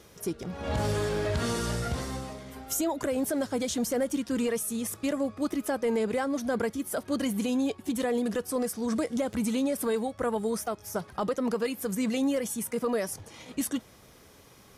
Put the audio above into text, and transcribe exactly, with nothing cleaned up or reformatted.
Всем украинцам, находящимся на территории России, с первого по тридцатое ноября нужно обратиться в подразделение Федеральной миграционной службы для определения своего правового статуса. Об этом говорится в заявлении российской ФМС. Исключ...